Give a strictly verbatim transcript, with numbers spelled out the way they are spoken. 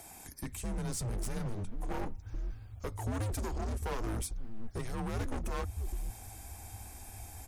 Ecumenism Examined, quote, according to the Holy Fathers, a heretical doctrine